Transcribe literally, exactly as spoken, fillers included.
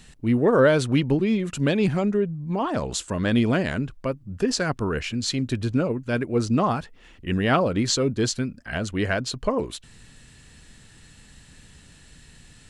We were, as we believed, many hundred miles from any land, but this apparition seemed to denote that it was not, in reality, so distant as we had supposed.